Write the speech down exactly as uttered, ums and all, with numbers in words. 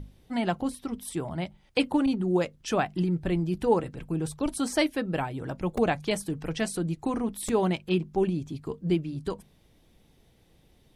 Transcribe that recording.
nella costruzione e con i due, cioè l'imprenditore per cui lo scorso sei febbraio la Procura ha chiesto il processo di corruzione e il politico De Vito,